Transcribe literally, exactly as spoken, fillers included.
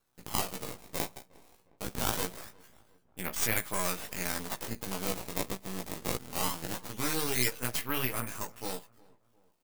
positive, but that is, you know, Santa Claus and taking a list of everything that he did wrong. And it's really, that's really unhelpful